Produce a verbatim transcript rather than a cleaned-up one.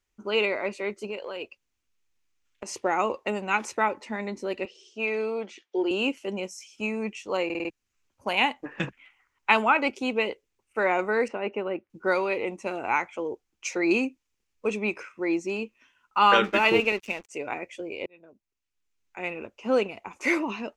later, I started to get like a sprout, and then that sprout turned into like a huge leaf and this huge like plant. I wanted to keep it forever so I could like grow it into an actual tree, which would be crazy. Um, but cool. I didn't get a chance to. I actually ended up, I ended up killing it after a while.